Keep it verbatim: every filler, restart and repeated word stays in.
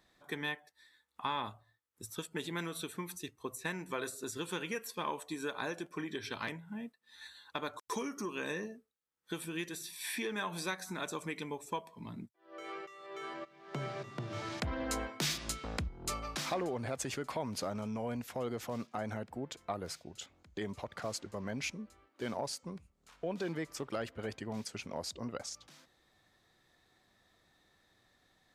gemerkt, ah, das trifft mich immer nur zu fünfzig Prozent, weil es, es referiert zwar auf diese alte politische Einheit, aber kulturell referiert es viel mehr auf Sachsen als auf Mecklenburg-Vorpommern. Hallo und herzlich willkommen zu einer neuen Folge von Einheit gut, alles gut, dem Podcast über Menschen, den Osten und den Weg zur Gleichberechtigung zwischen Ost und West.